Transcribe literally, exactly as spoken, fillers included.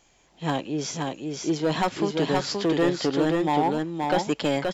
Yeah, is uh, is is very helpful to the student to learn more because they can